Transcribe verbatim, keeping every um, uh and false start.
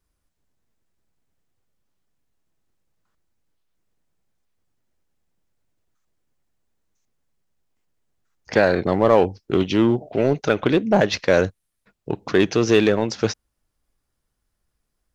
Cara, na moral, eu digo com tranquilidade, cara. O Kratos, ele é um dos